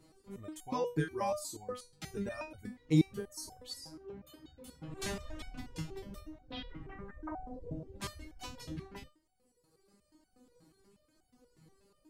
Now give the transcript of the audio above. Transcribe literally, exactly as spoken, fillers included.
from a twelve bit raw source to that of an eight bit source.